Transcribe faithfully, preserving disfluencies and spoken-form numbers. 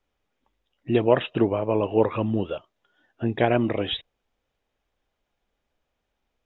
Llavors trobava la gorga muda, encara amb restes.